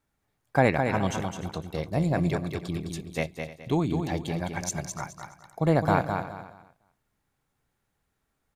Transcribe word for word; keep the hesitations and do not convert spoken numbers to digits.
彼ら彼女にとって何が魅力的に映って、どういう体験が価値なのか。これらが